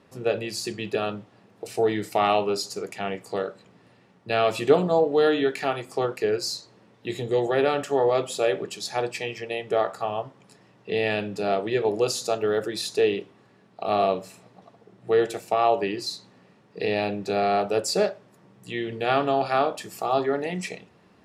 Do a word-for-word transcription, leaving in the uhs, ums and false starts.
that needs to be done before you file this to the county clerk. Now, if you don't know where your county clerk is, you can go right onto our website, which is how to change your name dot com, and uh, we have a list under every state of where to file these, and uh, that's it. You now know how to file your name change.